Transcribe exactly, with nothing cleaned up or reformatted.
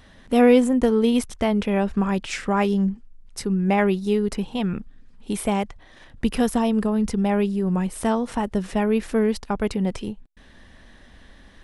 There isn't the least danger of my trying to marry you to him, he said, because I am going to marry you myself at the very first opportunity.